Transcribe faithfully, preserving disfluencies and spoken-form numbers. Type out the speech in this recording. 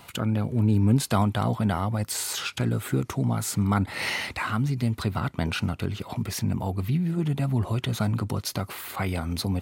an der Uni Münster und da auch in der Arbeitsstelle für Thomas Mann. Da haben Sie den Privatmenschen natürlich auch ein bisschen im Auge. Wie würde der wohl heute seinen Geburtstag feiern, so mit